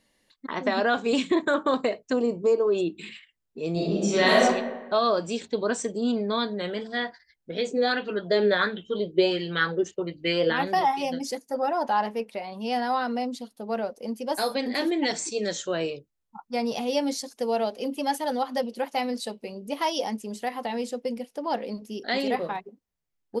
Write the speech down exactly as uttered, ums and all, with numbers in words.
هتعرفي طولة بال وايه. يعني انت بقى، اه دي اختبارات صدقيني نقعد نعملها بحيث نعرف اللي قدامنا عنده طولة بال، ما عندوش طولة بال، عارفة عنده هي كده. مش اختبارات على فكرة، يعني هي نوعا ما مش اختبارات، انت او بس انت في بنأمن حاجة. نفسينا شوية. يعني هي مش اختبارات، انت مثلا واحدة بتروح تعمل شوبينج، دي حقيقة انت مش رايحة تعملي شوبينج اختبار، انت انت رايحة ايوه. عادي.